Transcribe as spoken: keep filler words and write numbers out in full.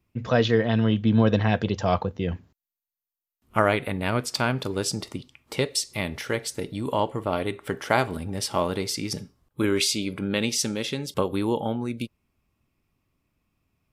pleasure, and we'd be more than happy to talk with you. All right, and now it's time to listen to the tips and tricks that you all provided for traveling this holiday season. We received many submissions, but we will only be